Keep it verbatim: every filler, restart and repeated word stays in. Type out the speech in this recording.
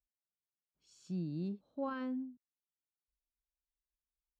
喜欢